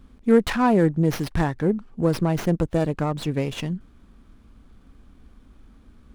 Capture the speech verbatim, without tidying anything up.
"You're tired, Missus Packard," was my sympathetic observation.